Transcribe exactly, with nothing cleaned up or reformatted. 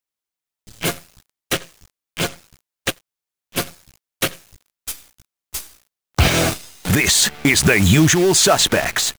This is The Usual Suspects.